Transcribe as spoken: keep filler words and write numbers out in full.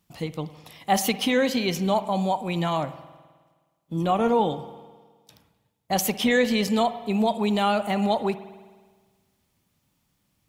people. Our security is not on what we know. Not at all. Our security is not in what we know and what we